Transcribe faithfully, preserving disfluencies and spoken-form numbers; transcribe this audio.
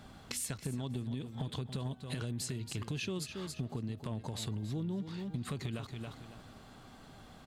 certainement devenu entre-temps R M C quelque chose. On ne connaît pas encore son nouveau nom. Une fois que l'arc